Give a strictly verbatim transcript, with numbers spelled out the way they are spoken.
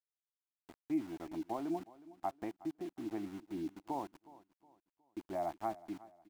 Πριν μετά τον πόλεμο, απέκτησε την βελγική υπηκότητα. Η Κλάρα Χάτφιλντ